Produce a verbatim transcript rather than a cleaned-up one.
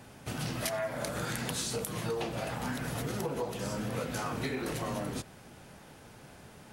Uh, just up the hill. We want to go down, but down, get into the farmers.